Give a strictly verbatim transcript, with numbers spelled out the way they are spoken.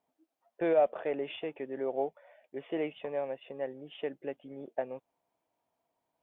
Peu après l'échec de l'Euro, le sélectionneur national Michel Platini annonce